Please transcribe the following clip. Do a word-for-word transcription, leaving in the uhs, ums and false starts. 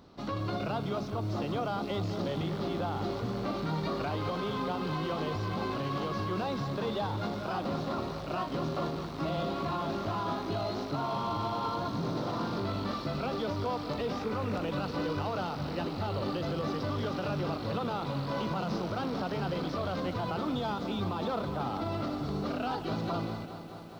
Radioscope, señora, es felicidad. Traigo mil canciones, premios y una estrella. Radioscope, Radioscope, Radioscope. Radioscope es un rondametraje de una hora realizado desde los estudios de Radio Barcelona y para su gran cadena de emisoras de Cataluña y Mallorca. Radioscope.